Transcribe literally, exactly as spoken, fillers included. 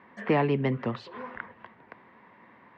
de alimentos.